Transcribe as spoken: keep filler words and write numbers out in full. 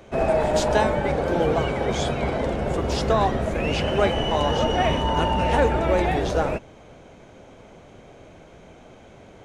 Astounding goal that was, from start to finish, great pass, and how great is that?